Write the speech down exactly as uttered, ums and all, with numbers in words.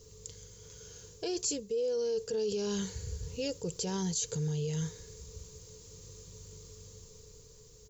Эти белые края, якутяночка моя.